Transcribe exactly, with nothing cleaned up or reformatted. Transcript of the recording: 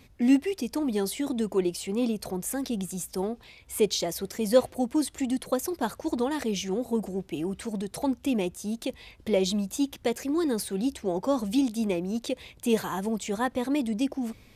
Le but étant bien sûr de collectionner les trente-cinq existants. Cette chasse au trésor propose plus de trois cents parcours dans la région, regroupés autour de trente thématiques. Plages mythiques, patrimoine insolite ou encore ville dynamique. Terra Aventura permet de découvrir